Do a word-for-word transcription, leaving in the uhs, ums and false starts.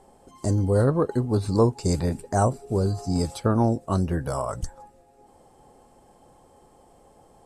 And wherever it was located, Alf was the eternal underdog.